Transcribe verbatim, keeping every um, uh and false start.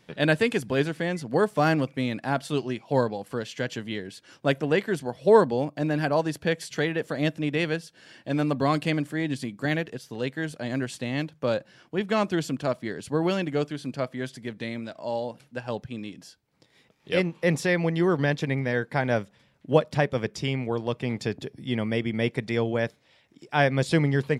And I think as Blazer fans, we're fine with being absolutely horrible for a stretch of years. Like the Lakers were horrible and then had all these picks, traded it for Anthony Davis, and then LeBron came in free agency. Granted, it's the Lakers, I understand, but we've gone through some tough years. We're willing to go through some tough years to give Dame the, all the help he needs. Yep. And, and Sam, when you were mentioning there kind of what type of a team we're looking to, you know, maybe make a deal with, I'm assuming you're thinking